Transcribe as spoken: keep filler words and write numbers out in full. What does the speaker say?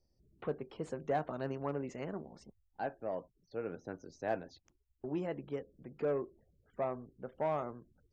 put the kiss of death on any one of these animals. I felt sort of a sense of sadness. We had to get the goat from the farm